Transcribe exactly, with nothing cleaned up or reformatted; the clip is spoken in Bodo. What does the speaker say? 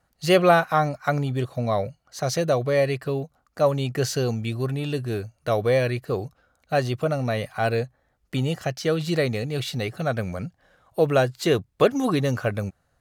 जेब्ला आं आंनि बिरखंआव सासे दावबायारिखौ गावनि गोसोम बिगुरनि लोगो दावबायारिखौ लाजिफोनांनाय आरो बिनि खाथियाव जिरायनो नेवसिनाय खोनादोंमोन, अब्ला जोबोद मुगैनो ओंखारदों।